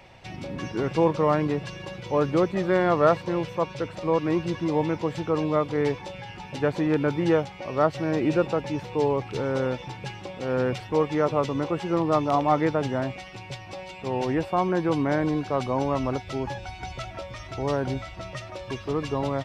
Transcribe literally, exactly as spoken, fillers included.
Tour करवाएंगे। और जो चीज़ें अवैस ने उस वक्त एक्सप्लोर नहीं की थी वो मैं कोशिश करूँगा कि जैसे ये नदी है, अवैस ने इधर तक इसको एक्सप्लोर किया था, तो मैं कोशिश करूँगा कि हम आगे तक जाएं। तो ये सामने जो मेन इनका गांव है मलकपुर, वो है जी, खूबसूरत गांव है।